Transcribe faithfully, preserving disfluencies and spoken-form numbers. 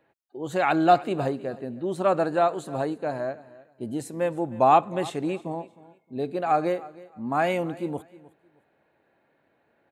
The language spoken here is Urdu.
تو اسے علاتی بھائی کہتے ہیں۔ دوسرا درجہ اس بھائی کا ہے کہ جس میں وہ باپ میں شریک ہوں لیکن آگے مائیں ان کی مختلف